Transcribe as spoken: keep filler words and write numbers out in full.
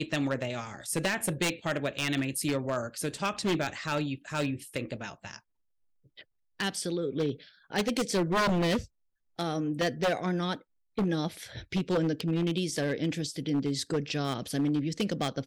meet them where they are. So that's a big part of what animates your work. So talk to me about how you how you think about that. Absolutely. I think it's a real myth um, that there are not enough people in the communities that are interested in these good jobs. I mean, if you think about the